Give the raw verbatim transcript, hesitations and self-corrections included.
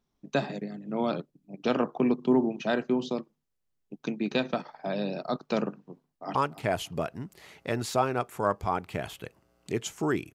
منتحر يعني، ان هو جرب كل الطرق ومش عارف يوصل. ممكن بيكافح آه، اكتر. podcast button and sign up for our podcasting. It's free.